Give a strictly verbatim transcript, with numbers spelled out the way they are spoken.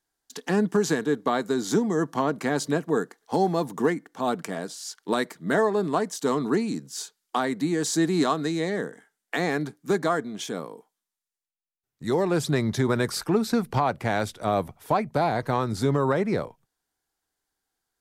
And presented by the Zoomer Podcast Network, home of great podcasts like Marilyn Lightstone Reads, Idea City on the Air, and The Garden Show. You're listening to an exclusive podcast of Fight Back on Zoomer Radio.